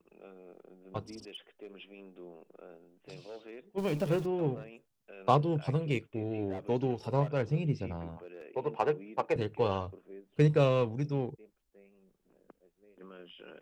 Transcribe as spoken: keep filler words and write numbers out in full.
uh, de medidas que temos vindo a desenvolver. 그러면 일단 그래도 também, uh, 나도 받은 게 aquilo que tem 있고 dado 너도 aqui a da다음 parte 달 do município 생일이잖아. para 너도 받을 evoluir, 받게 porque 될 eles, 거야. por vezes, 그러니까 우리도 nem sempre têm uh, as mesmas uh,